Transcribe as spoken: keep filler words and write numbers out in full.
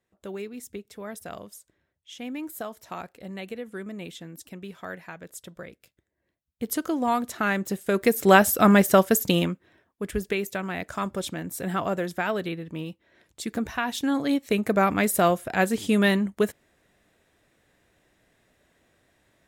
the way we speak to ourselves, shaming self-talk and negative ruminations can be hard habits to break. It took a long time to focus less on my self-esteem, which was based on my accomplishments and how others validated me, to compassionately think about myself as a human with